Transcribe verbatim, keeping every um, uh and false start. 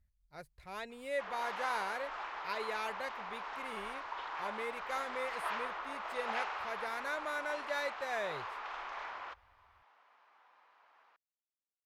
स्थानीय बाजार आ यार्डक बिक्री अमेरिकामे स्मृति चिह्नक खजाना मानल जाइत अछि।